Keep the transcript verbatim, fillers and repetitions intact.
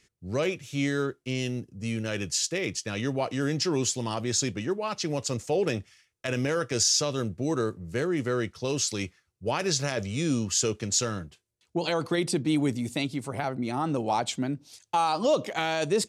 right here in the United States. Now, you're, you're in Jerusalem, obviously, but you're watching what's unfolding at America's southern border very, very closely. Why does it have you so concerned? Well, Eric, great to be with you. Thank you for having me on The Watchman. Uh, look, uh, this